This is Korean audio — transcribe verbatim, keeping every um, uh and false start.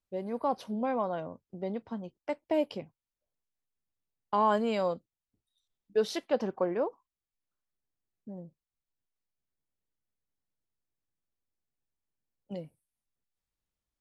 메뉴가 정말 많아요. 메뉴판이 빽빽해요. 아, 아니에요. 몇십 개 될걸요? 네. 네.